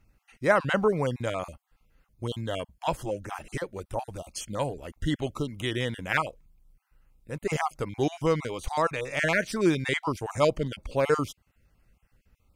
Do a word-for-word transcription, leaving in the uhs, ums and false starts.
Yeah, remember when uh, when uh, Buffalo got hit with all that snow? Like, people couldn't get in and out. Didn't they have to move them? It was hard. And actually, the neighbors were helping the players